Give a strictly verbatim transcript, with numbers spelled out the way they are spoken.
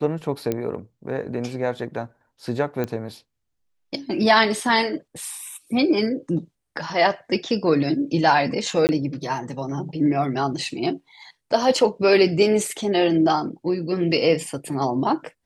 Kutuplarını çok seviyorum ve denizi gerçekten sıcak ve temiz. Yani sen senin hayattaki golün ileride şöyle gibi geldi bana. Bilmiyorum yanlış mıyım? Daha çok böyle deniz kenarından uygun bir ev satın almak.